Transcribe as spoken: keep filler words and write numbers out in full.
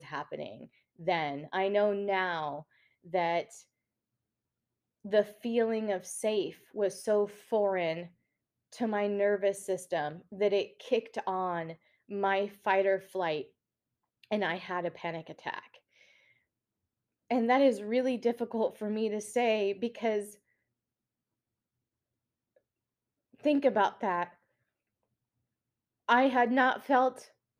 happening then. I know now that the feeling of safe was so foreign to my nervous system that it kicked on my fight or flight and I had a panic attack. And that is really difficult for me to say, because think about that. I had not felt